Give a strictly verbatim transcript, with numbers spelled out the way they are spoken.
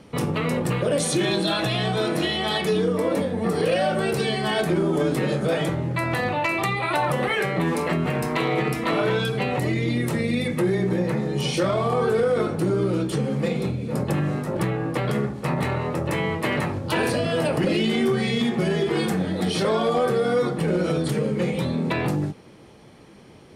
But it seems that everything I do, everything I do was in vain. Baby, baby, sure look good to me. I said, wee wee baby, sure look good to me.